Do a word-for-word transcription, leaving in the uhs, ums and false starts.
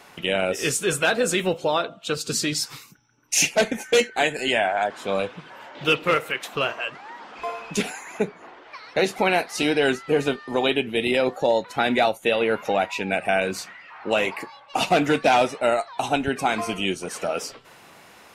I guess. Is is that his evil plot? Just to see? Some... I think. I yeah, actually. The perfect plan. Can I just point out too? There's there's a related video called Time Gal Failure Collection that has like a hundred thousand or a hundred times the views this does.